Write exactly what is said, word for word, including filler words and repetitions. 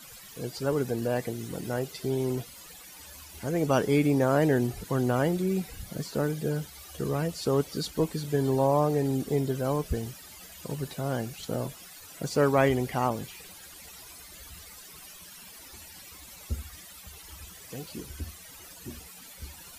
And so that would have been back in what, nineteen, I think about eighty-nine or or ninety. I started to to write. So it, this book has been long and in developing over time. So I started writing in college. Thank you.